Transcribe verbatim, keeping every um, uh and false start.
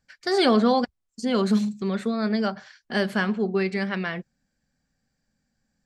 但是有时候我感觉，其实有时候怎么说呢？那个呃，返璞归真还蛮